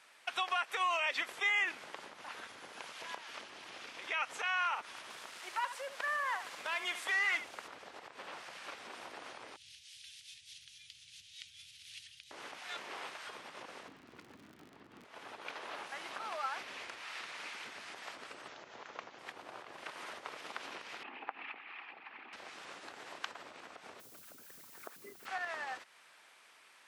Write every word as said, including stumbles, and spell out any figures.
Ton bateau, hein, je filme. Regarde ça. Il va super. Magnifique. Il est beau, hein. Super.